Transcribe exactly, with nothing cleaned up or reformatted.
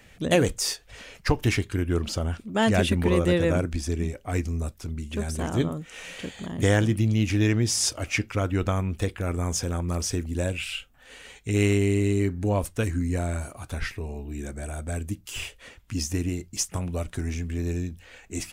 Evet. Çok teşekkür ediyorum sana. Ben Geldin teşekkür ederim. Geldin buralara kadar bizleri aydınlattın, bilgilendirdin. Çok sağ olun. Çok değerli dinleyicilerimiz, Açık Radyo'dan tekrardan selamlar, sevgiler. Ee, bu hafta Hülya Ataşlıoğlu ile beraberdik. Bizleri İstanbul Arkeoloji Müzelerinin eski